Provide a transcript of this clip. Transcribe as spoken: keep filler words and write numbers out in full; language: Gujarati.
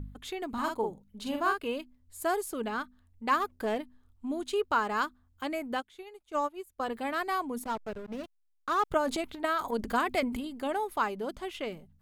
દક્ષિણ ભાગો જેવા કે સરસુના, ડાકઘર, મુચીપારા અને દક્ષિણ ચોવીસ પરગણાના મુસાફરોને આ પ્રોજેક્ટના ઉદ્ઘાટનથી ઘણો ફાયદો થશે.